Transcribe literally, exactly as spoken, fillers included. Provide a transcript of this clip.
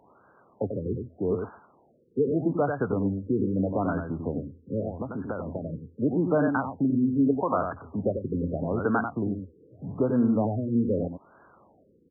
Okay, good. It will be better than giving them a demo people. Yeah, nothing better than demo. This is then actually using the product better than the demo, than actually getting the hands on